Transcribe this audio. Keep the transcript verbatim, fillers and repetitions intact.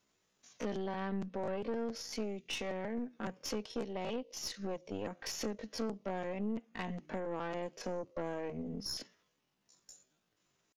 The lambdoidal suture articulates with the occipital bone and parietal bones.